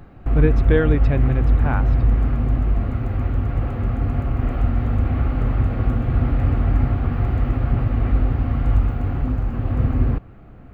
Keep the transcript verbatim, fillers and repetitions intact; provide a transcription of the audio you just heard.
But it's barely ten minutes past.